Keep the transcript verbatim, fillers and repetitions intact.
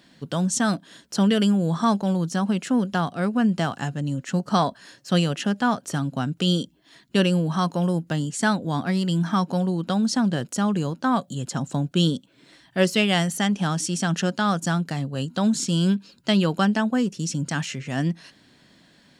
东向，从六零五号公路交汇处到 Irwindale Avenue 出口，所有车道将关闭。六零五号公路北向往二一零号公路东向的交流道也将封闭。而虽然三条西向车道将改为东行，但有关单位提醒驾驶人，